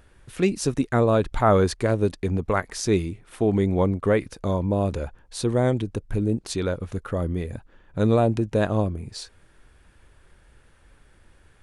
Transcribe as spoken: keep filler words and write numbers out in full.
Fleets of the Allied powers gathered in the Black Sea, forming one great armada, surrounded the peninsula of the Crimea and landed their armies.